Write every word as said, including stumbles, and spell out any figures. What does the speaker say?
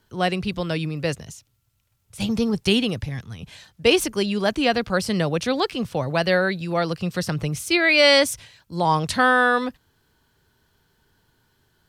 letting people know you mean business. Same thing with dating, apparently. Basically, you let the other person know what you're looking for, whether you are looking for something serious, long-term.